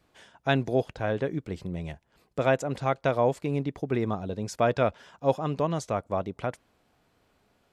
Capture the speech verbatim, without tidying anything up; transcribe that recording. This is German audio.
Ein Bruchteil der üblichen Menge. Bereits am Tag darauf gingen die Probleme allerdings weiter. Auch am Donnerstag war die Plattform